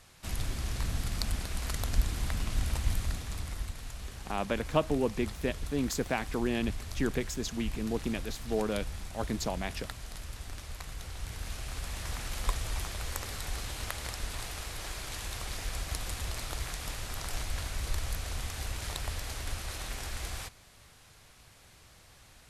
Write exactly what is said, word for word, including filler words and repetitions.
Uh, but a couple of big th- things to factor in to your picks this week in looking at this Florida-Arkansas matchup.